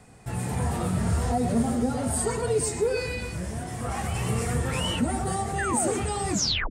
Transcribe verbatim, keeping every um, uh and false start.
Hey, come on, guys. Somebody scream! Come on, make some noise!